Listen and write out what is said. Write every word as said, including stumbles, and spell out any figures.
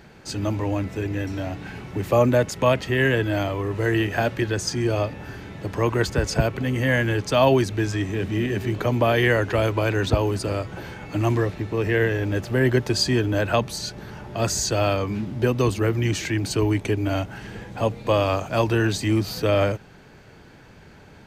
It's the number one thing, and uh, we found that spot here, and uh, we're very happy to see uh, the progress that's happening here. And it's always busy. If you if you come by here or drive by, there's always a, a number of people here, and it's very good to see it, and that helps us um, build those revenue streams so we can uh, help uh, elders, youth, uh,